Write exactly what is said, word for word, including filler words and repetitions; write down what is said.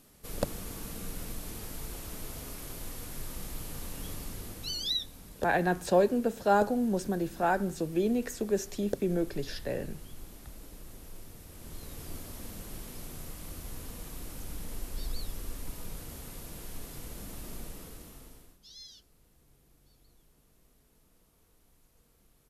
Bei einer Zeugenbefragung muss man die Fragen so wenig suggestiv wie möglich stellen.